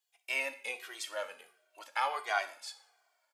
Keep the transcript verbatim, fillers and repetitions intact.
and increase revenue with our guidance.